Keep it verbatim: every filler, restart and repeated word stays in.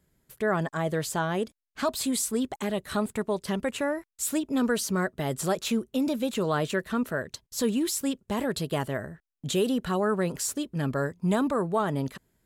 on either side helps you sleep at a comfortable temperature. Sleep Number Smart Beds let you individualize your comfort so you sleep better together. J D Power ranks Sleep Number number one in